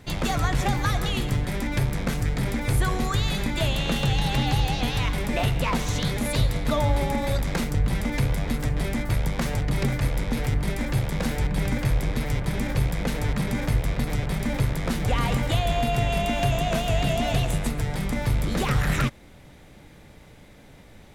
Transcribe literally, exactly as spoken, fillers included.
Демонстрование суете, летящих секунд. Я есть, я хочу.